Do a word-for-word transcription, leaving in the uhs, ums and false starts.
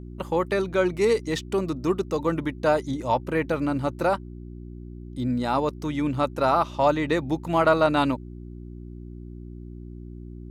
ಹೋಟೆಲ್ಗಳ್ಗೆ ಎಷ್ಟೊಂದ್ ದುಡ್ಡ್ ತಗೊಂಡ್ಬಿಟ್ಟ ಈ ಆಪ್ರೇಟರ್ ನನ್ ಹತ್ರ! ಇನ್ಯಾವತ್ತೂ ಇವ್ನ್ ಹತ್ರ ಹಾಲಿಡೇ ಬುಕ್ ಮಾಡಲ್ಲ ನಾನು.